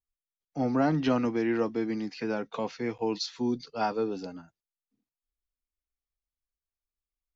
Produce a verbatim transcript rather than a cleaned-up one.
عمرا جان و بری را ببینید که در کافه هولز فود قهوه بزند.